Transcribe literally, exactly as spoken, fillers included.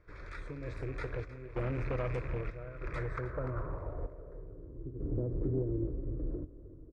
Sume storitve kaznivih dejanj zlorabe položaja ali zaupanja v gospodarski dejavnosti.